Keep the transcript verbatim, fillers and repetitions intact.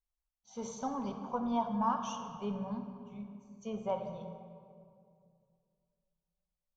Ce sont les premières marches des monts du Cézallier.